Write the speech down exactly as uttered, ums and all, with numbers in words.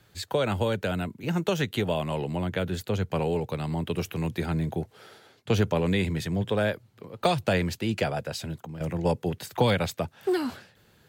Siis koiranhoitajana ihan tosi kiva on ollut. Mulla on käyty siis tosi paljon ulkona. Mä oon tutustunut ihan niin kuin tosi paljon ihmisiä. Mulla tulee kahta ihmistä ikävää tässä nyt, kun mä joudun luopumaan tästä koirasta. No.